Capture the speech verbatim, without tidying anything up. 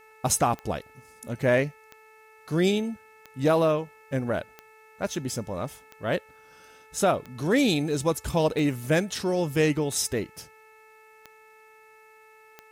a stoplight, okay? Green, yellow, and red. That should be simple enough, right? So green is what's called a ventral vagal state.